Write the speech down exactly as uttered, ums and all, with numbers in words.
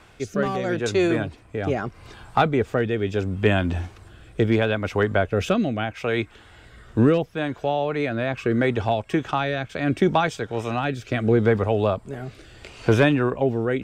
Smaller tube. Yeah. yeah. I'd be afraid they would just bend if you had that much weight back there. Some of them actually real thin quality, and they actually made to haul two kayaks and two bicycles, and I just can't believe they would hold up. Yeah. Because then you're overrating